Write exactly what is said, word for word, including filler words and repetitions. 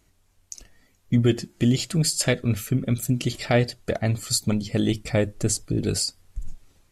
Über Belichtungszeit und Filmempfindlichkeit beeinflusst man die Helligkeit des Bildes.